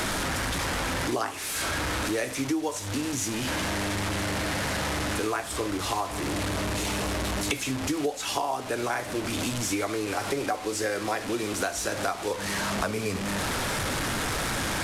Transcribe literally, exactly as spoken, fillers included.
life. Yeah, if you do what's easy, then life's gonna be hard for you. If you do what's hard, then life will be easy. I mean, I think that was uh, Mike Williams that said that, but I mean,